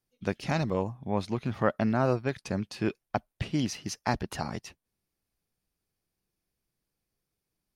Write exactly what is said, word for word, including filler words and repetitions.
The cannibal was looking for another victim to appease his appetite.